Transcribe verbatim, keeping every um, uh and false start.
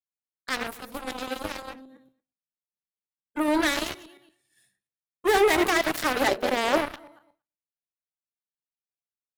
อ่านหนังสือพวกนี้หรือยังรู้ไหมเรื่องนั้นกลายเป็นข่าวใหญ่ไปแล้ว